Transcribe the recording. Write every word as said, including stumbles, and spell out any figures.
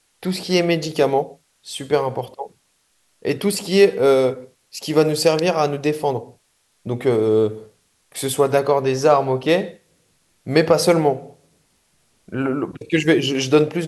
tout ce qui est médicaments, super important, et tout ce qui est euh, ce qui va nous servir à nous défendre. Donc, euh, que ce soit d'accord des armes, ok, mais pas seulement. Le- le- parce que je vais, je, je donne plus